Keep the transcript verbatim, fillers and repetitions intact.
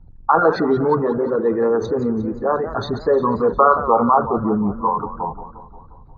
Alla cerimonia della degradazione militare assisteva un reparto armato di ogni corpo.